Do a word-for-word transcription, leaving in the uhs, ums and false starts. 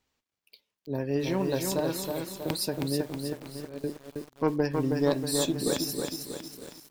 La région de la Sasse fut concernée par cette Oberliga Südwest.